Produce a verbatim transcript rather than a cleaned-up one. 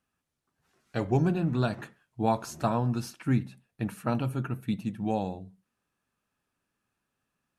A woman in black walks down the street in front of a graffitied wall.